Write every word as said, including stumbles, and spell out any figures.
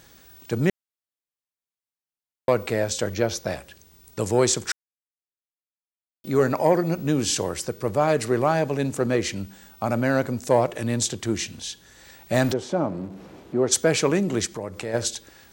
To broadcasts are just that, the voice of truth. You are an alternate news source that provides reliable information on American thought and institutions. And to some, your special English broadcasts